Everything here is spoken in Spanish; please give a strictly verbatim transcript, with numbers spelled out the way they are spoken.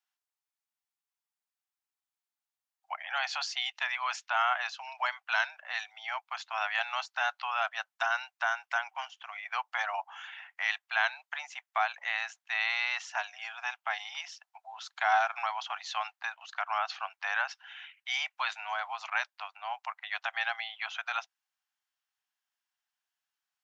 Bueno, eso sí, te digo, está es un buen plan. El mío, pues, todavía no está todavía tan, tan, tan construido, pero el plan principal es de salir del país, buscar nuevos horizontes, buscar nuevas fronteras y, pues, nuevos retos, ¿no? Porque yo también a mí yo soy de las